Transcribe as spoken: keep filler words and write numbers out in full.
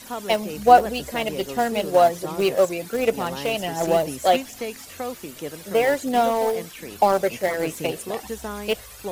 And what we kind of determined was, we, or we agreed upon, Shane and I, was, like, there's no arbitrary face mask.